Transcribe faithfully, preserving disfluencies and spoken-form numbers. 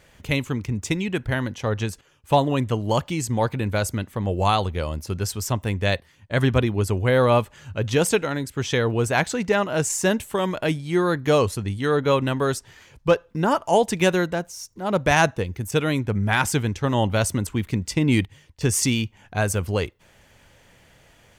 came from continued impairment charges following the Lucky's market investment from a while ago. And so this was something that everybody was aware of. Adjusted earnings per share was actually down a cent from a year ago. So the year ago numbers, but not altogether, that's not a bad thing considering the massive internal investments we've continued to see as of late.